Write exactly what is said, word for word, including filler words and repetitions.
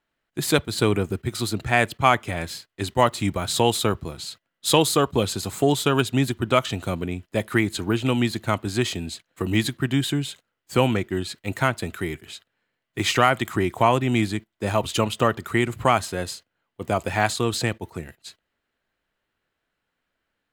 This episode of the Pixels and Pads podcast is brought to you by Soul Surplus. Soul Surplus is a full-service music production company that creates original music compositions for music producers, filmmakers, and content creators. They strive to create quality music that helps jumpstart the creative process without the hassle of sample clearance.